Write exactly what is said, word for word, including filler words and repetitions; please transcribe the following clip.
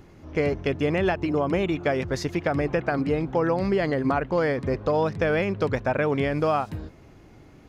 que, que tiene Latinoamérica y específicamente también Colombia en el marco de, de todo este evento que está reuniendo a